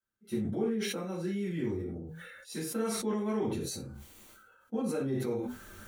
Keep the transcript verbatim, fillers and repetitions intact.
Тем более, что она заявила ему: «Сестра скоро воротится». Он заметил